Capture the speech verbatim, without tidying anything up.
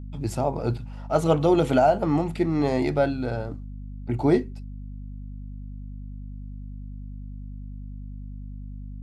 صعب. اصغر دولة في العالم ممكن يبقى ال- الكويت.